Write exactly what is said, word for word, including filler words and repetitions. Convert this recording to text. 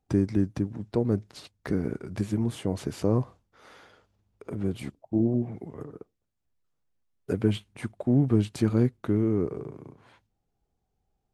T'es- Les déboutants m'indiquent euh, des émotions, c'est ça? Euh, bah, du coup, euh, eh ben, je- du coup bah, je dirais que euh,